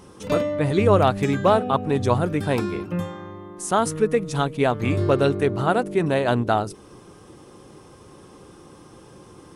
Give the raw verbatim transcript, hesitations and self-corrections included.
पर पहली और आखिरी बार अपने जौहर दिखाएंगे। सांस्कृतिक झांकियां भी बदलते भारत के नए अंदाज।